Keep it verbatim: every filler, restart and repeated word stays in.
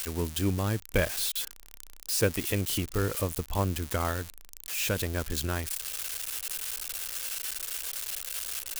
"I will do my best," said the innkeeper of the Pont du Gard, shutting up his knife.